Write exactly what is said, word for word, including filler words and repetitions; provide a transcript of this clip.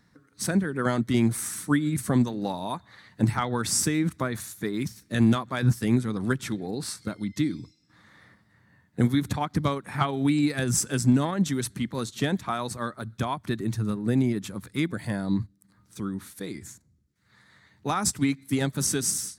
centered around being free from the law and how we're saved by faith and not by the things or the rituals that we do. And we've talked about how we as, as non-Jewish people, as Gentiles, are adopted into the lineage of Abraham through faith. Last week, the emphasis